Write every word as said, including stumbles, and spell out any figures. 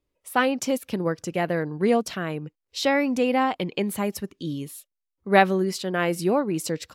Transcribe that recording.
Scientists can work together in real time, sharing data and insights with ease. Revolutionize your research